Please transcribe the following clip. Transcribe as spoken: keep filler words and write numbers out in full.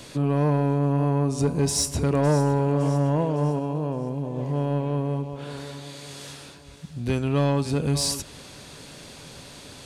راز استراب دل راز است